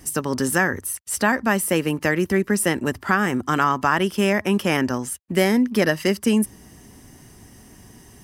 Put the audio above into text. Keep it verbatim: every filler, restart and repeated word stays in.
irresistible desserts. Start by saving thirty-three percent with Prime on all body care and candles. Then get a fifteen